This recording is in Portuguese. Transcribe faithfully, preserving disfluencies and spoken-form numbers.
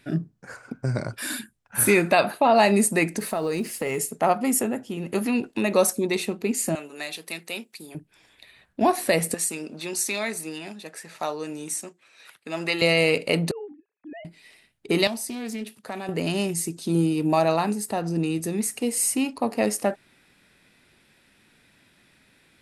Sim, eu tava falar nisso daí que tu falou em festa. Eu tava pensando aqui. Eu vi um negócio que me deixou pensando, né? Já tem um tempinho. Uma festa, assim, de um senhorzinho, já que você falou nisso. O nome dele é, é Do- Ele é um senhorzinho, tipo, canadense, que mora lá nos Estados Unidos. Eu me esqueci qual que é o estado.